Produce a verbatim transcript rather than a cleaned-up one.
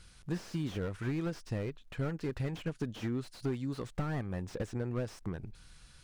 This seizure of real estate turned the attention of the Jews to the use of diamonds as an investment.